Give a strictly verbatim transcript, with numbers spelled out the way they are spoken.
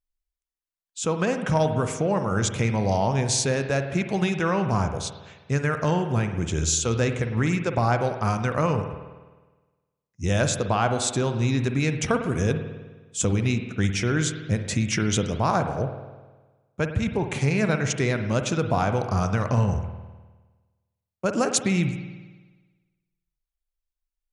So men called reformers came along and said that people need their own Bibles in their own languages so they can read the Bible on their own. Yes, the Bible still needed to be interpreted, so we need preachers and teachers of the Bible, but people can understand much of the Bible on their own. But let's be